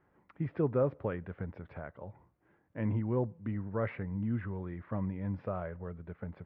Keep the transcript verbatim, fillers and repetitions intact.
he still does play defensive tackle, and he will be rushing usually from the inside where the defensive